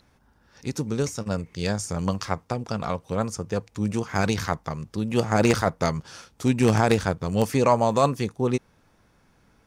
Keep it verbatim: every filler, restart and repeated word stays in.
Itu beliau senantiasa mengkhatamkan Al-Quran setiap tujuh hari khatam, tujuh hari khatam, tujuh hari khatam. Wa fi Ramadan fi kulli